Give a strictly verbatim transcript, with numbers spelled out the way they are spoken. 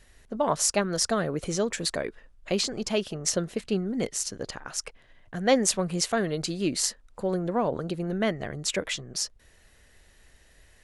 The boss scanned the sky with his ultrascope, patiently taking some fifteen minutes to the task, and then swung his phone into use, calling the roll and giving the men their instructions.